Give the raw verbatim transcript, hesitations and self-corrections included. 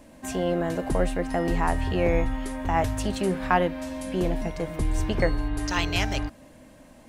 Team and the coursework that we have here that teach you how to be an effective speaker. Dynamic.